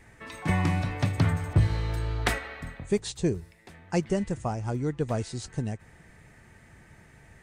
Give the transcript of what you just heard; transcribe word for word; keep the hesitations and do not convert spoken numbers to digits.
Fix two. Identify how your devices connect